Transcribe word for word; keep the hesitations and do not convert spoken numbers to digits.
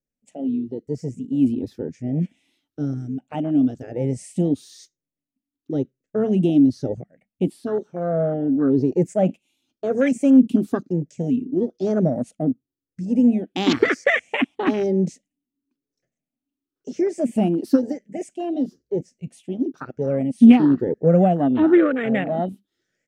tell you that this is the easiest version. Um, I don't know about that. It is still, like, early game is so hard. It's so hard, Rosie. It's like everything can fucking kill you. Little animals are beating your ass. And here's the thing. So th- this game is, it's extremely popular and it's extremely yeah. great. What do I love about Everyone it? I know. I love